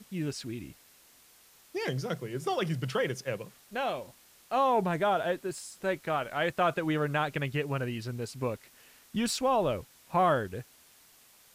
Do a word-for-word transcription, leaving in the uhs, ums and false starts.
he's a sweetie. Yeah, exactly. It's not like he's betrayed us ever. No. Oh my God. I, this, thank God. I thought that we were not going to get one of these in this book. You swallow hard.